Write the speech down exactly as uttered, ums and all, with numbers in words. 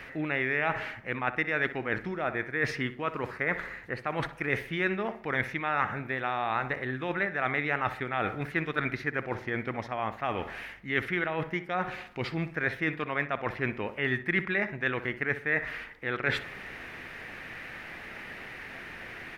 una idea, en materia de cobertura de tres y cuatro G estamos creciendo por encima del de doble de la media nacional, un ciento treinta y siete por ciento hemos avanzado, y en fibra óptica pues un trescientos noventa por ciento, el triple de lo que crece el resto.